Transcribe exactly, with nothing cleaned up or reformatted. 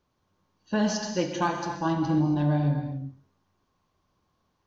First they tried to find him on their own.